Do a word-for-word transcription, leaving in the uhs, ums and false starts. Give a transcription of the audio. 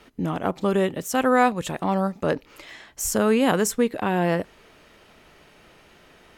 not upload it, et cetera, which I honor. But so yeah, this week, uh,